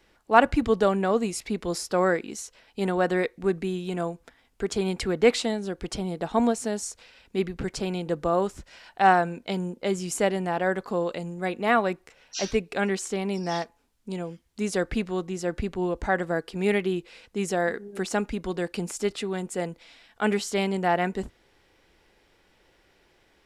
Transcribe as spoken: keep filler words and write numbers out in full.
A lot of people don't know these people's stories, you know, whether it would be, you know, pertaining to addictions or pertaining to homelessness, maybe pertaining to both. Um, and as you said in that article, and right now, like, I think understanding that, you know, these are people, these are people who are part of our community. These are, for some people, their constituents, and understanding that empathy